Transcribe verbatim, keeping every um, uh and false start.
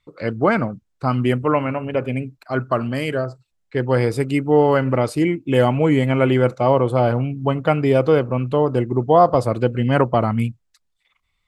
es bueno. También por lo menos, mira, tienen al Palmeiras, que pues ese equipo en Brasil le va muy bien en la Libertadores, o sea, es un buen candidato de pronto del grupo A a pasar de primero para mí.